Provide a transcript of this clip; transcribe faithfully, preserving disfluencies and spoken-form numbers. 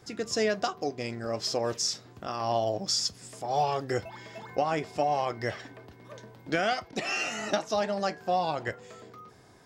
You could say a doppelganger of sorts. Oh, fog. Why fog? That's why I don't like fog.